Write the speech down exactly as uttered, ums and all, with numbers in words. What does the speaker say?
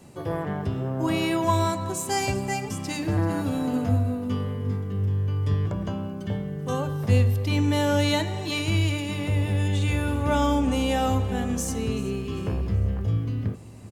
We want the same things too. For fifty million years you roam the open sea.